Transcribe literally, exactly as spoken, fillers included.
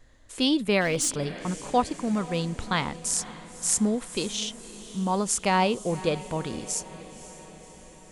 Feed variously on aquatic or marine plants, small fish, molluscae or dead bodies.